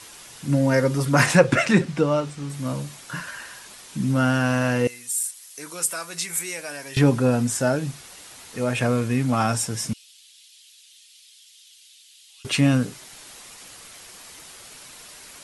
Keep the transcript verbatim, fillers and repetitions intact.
Não era dos mais habilidosos, não. Mas eu gostava de ver a galera jogando, sabe? Eu achava bem massa, assim. Eu tinha.